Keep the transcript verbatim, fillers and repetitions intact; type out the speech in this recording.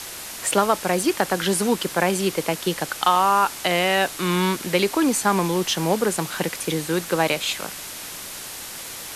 Слова «паразит», а также звуки паразиты, такие как «а», «э», «м», далеко не самым лучшим образом характеризуют говорящего.